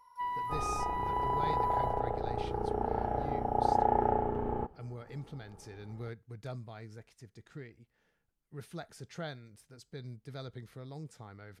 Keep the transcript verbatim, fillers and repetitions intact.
that this, that the way the COVID regulations were used and were implemented and were, were done by executive decree reflects a trend that's been developing for a long time over